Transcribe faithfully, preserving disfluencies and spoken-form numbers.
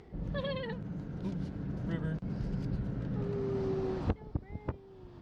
River.